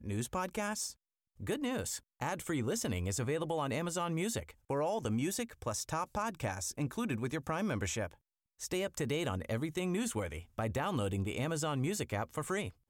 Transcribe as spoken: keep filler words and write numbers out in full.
News podcasts? Good news. Ad-free listening is available on Amazon Music for all the music plus top podcasts included with your Prime membership. Stay up to date on everything newsworthy by downloading the Amazon Music app for free